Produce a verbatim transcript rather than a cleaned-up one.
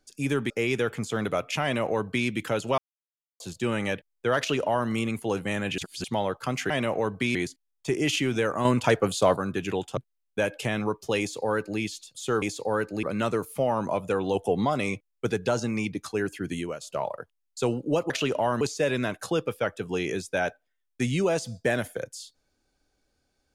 either A, they're concerned about China, or B, because, well, is doing it, there actually are meaningful advantages for smaller countries, China or B, to issue their own type of sovereign digital token that can replace or at least service or at least another form of their local money, but that doesn't need to clear through the U S dollar. So what actually are was said in that clip effectively is that the U S benefits